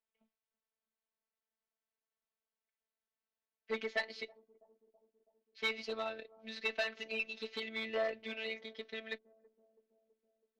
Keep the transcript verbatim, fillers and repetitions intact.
Peki sen şey, şey diyeceğim abi, Müzik Efendisi'nin ilk iki filmiyle Dune'un ilk iki filmini